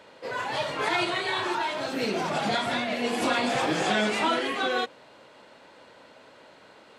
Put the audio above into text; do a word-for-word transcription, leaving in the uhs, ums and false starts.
Hey, why y'all back up here? Y'all something this twice.